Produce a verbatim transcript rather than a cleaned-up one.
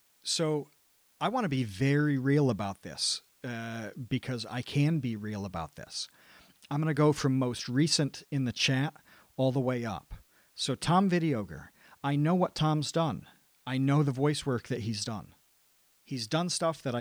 So I want to be very real about this uh, because I can be real about this. I'm going to go from most recent in the chat all the way up. So Tom Videogre, I know what Tom's done. I know the voice work that he's done. He's done stuff that I